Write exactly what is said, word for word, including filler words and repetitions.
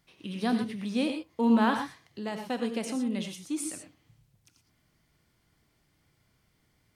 Il vient de publier « Omar, la fabrication d'une injustice ».